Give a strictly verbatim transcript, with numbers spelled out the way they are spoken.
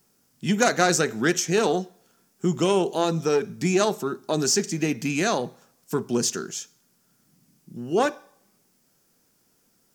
You've got guys like Rich Hill who go on the D L for on the sixty-day D L for blisters. What